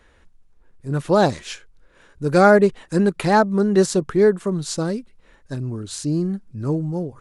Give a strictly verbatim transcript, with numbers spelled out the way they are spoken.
In a flash, the guard and the cabman disappeared from sight and were seen no more.